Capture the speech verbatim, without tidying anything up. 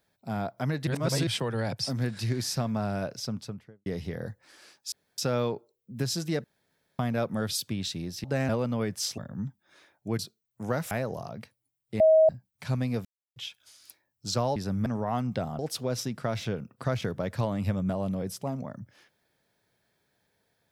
Uh, I'm going to do some shorter reps. I'm going to do some uh, some some trivia here. So this is the episode to find out Murph's species. The Illinois slurm was ref dialogue in Coming of Age. Zol is a Menrondon. Bolts Wesley Crusher, Crusher by calling him a melanoid slimeworm.